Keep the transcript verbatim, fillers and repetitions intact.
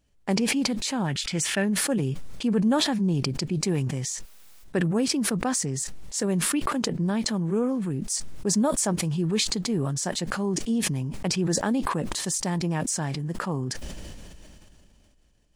And if he'd had charged his phone fully, he would not have needed to be doing this. But waiting for buses, so infrequent at night on rural routes, was not something he wished to do on such a cold evening, and he was unequipped for standing outside in the cold.